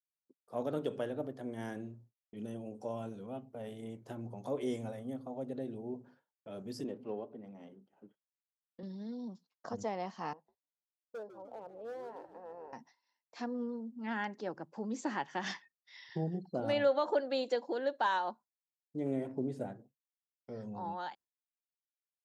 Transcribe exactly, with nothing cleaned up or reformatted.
เขาก็ต้องจบไปแล้วก็ไปทำงานอยู่ในองค์กรหรือว่าไปทำของเขาเองอะไรเงี้ยเขาก็จะได้รู้เอ่อ business flow ว่าเป็นยังไงครับอืมเข้าใจเลยค่ะส่วนของแอมเนี่ยอ่าทำงานเกี่ยวกับภูมิศาสตร์ค่ะ ภูมิศา ไม่ สตร์ รู้ว่าคุณบีจะคุ้นหรือเปล่า ยังไงครับภูมิศาสตร์เอ่ อ๋อ อ